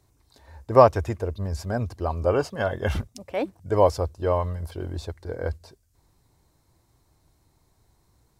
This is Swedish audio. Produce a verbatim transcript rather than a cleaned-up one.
Det var att jag tittade på min cementblandare som jag äger. Okay. Det var så att jag och min fru vi köpte ett